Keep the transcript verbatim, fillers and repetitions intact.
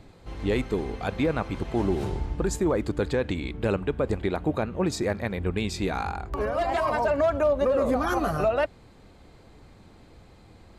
yaitu Adiana Pitupulu. Peristiwa itu terjadi dalam debat yang dilakukan oleh C N N Indonesia. Lo jangan asal nuduh gitu. Nuduh gimana?